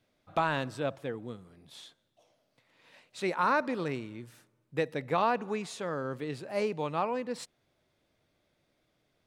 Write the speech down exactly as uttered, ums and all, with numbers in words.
binds up their wounds. See, I believe that the God we serve is able not only to